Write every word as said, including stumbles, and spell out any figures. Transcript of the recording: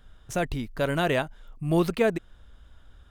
साठी करणाऱ्या मोजक्या